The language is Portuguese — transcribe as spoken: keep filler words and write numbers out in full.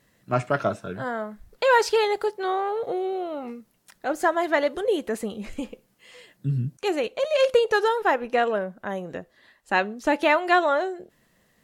mais pra cá, sabe? Ah, eu acho que ele ainda continua um... A opção mais velha é bonita, assim. Uhum. Quer dizer, ele, ele tem toda uma vibe galã ainda, sabe? Só que é um galã